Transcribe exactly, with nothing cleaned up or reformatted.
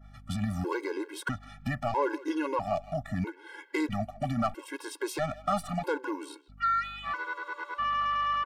Vous allez vous régaler puisque des paroles, il n'y en aura aucune. Et donc, on démarre tout de suite, c'est spécial Instrumental Blues.